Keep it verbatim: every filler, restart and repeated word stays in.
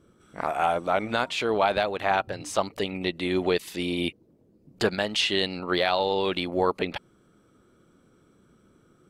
I, I'm not sure why that would happen. Something to do with the dimension reality warping.